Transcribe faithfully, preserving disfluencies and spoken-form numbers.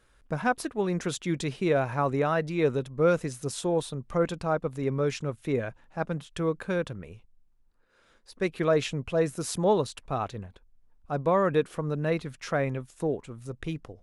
Perhaps it will interest you to hear how the idea that birth is the source and prototype of the emotion of fear happened to occur to me. Speculation plays the smallest part in it. I borrowed it from the native train of thought of the people.